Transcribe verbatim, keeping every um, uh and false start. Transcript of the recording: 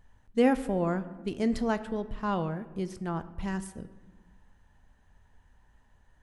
Therefore, the intellectual power is not passive.